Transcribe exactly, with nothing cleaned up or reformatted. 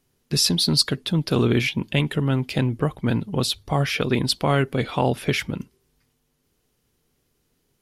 "The Simpsons" cartoon television anchorman Ken Brockman was partially inspired by Hal Fishman.